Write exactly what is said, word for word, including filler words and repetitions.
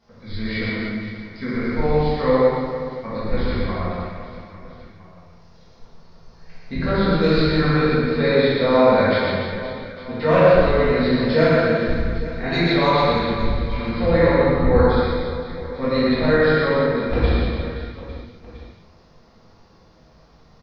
Position to the full stroke of the piston rod. Because of this intermittent phase valve action, the dry fluid is injected and exhausted through fully open ports for the entire stroke of the piston.